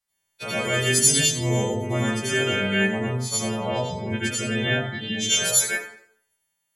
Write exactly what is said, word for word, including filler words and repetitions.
Dabei geht es nicht nur um humanitäre Bewegungen, sondern auch um visionäre politische Aspekte.